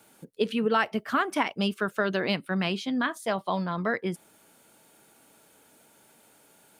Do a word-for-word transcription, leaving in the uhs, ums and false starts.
if you would like to contact me for further information, my cell phone number is